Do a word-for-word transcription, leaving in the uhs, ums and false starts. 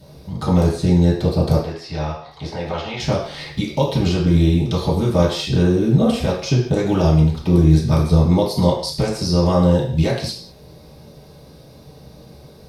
komercyjny, to ta tradycja jest najważniejsza i o tym, żeby jej dochowywać, no, świadczy regulamin, który jest bardzo mocno sprecyzowany, w jaki sposób